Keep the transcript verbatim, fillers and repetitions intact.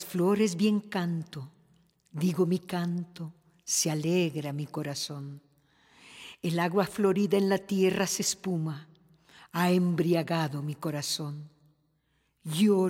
flores bien canto, digo mi canto, se alegra mi corazón. El agua florida en la tierra se espuma, ha embriagado mi corazón. Lloro